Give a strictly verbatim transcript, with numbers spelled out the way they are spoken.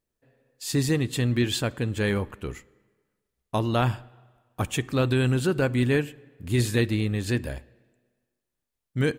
sizin için bir sakınca yoktur. Allah açıkladığınızı da bilir, gizlediğinizi de.